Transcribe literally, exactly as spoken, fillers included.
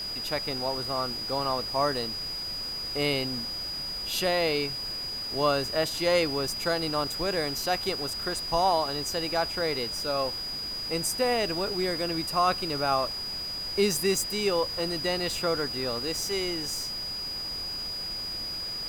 to check in what was on going on with Harden, and Shea was S G A was trending on Twitter, and second was Chris Paul, and instead he got traded. So instead, what we are going to be talking about is this deal and the Dennis Schroeder deal. This is